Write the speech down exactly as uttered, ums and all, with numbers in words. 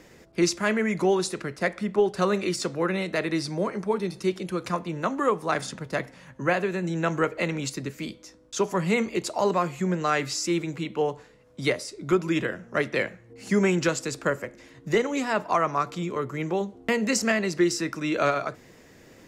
His primary goal is to protect people, telling a subordinate that it is more important to take into account the number of lives to protect rather than the number of enemies to defeat. So for him, it's all about human lives, saving people. Yes, good leader right there. Humane justice, perfect. Then we have Aramaki or Green Bull, and this man is basically a, a